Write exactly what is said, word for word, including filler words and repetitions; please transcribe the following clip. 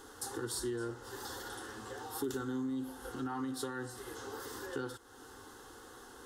Garcia, Fujinami, Anami, sorry, just